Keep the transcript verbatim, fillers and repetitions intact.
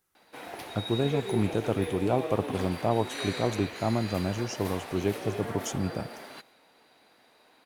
Acudeix al Comitè Territorial per presentar o explicar els dictàmens emesos sobre els projectes de proximitat.